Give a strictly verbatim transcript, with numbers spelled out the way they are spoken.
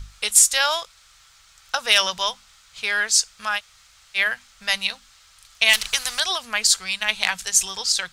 it's still available. Here's my Air menu, and in the middle of my screen I have this little circle